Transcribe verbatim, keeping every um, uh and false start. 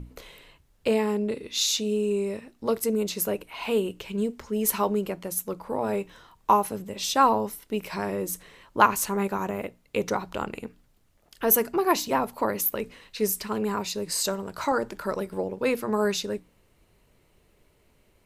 And she looked at me and she's like, hey, can you please help me get this LaCroix off of this shelf because last time I got it, it dropped on me. I was like, oh my gosh, yeah, of course. Like, she's telling me how she like stood on the cart, the cart like rolled away from her. She like